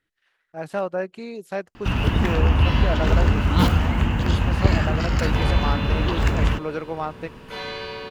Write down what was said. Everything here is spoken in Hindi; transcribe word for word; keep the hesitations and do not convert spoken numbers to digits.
ऐसा होता है कि शायद कुछ कुछ अ, सबके अलग अलग विश्वास हैं, उसमें सब अलग अलग तरीके से मानते हैं, कुछ एस्ट्रोलॉजर को मानते हैं।